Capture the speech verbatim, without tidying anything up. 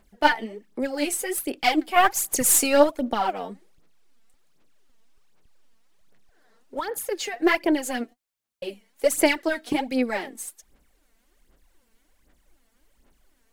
Button releases the end caps to seal the bottle. Once the trip mechanism is ready, the sampler can be rinsed.